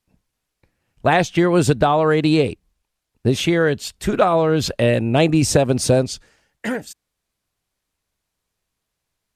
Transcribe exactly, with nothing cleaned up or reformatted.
Last year was one dollar eighty-eight. This year it's two dollars and ninety-seven cents.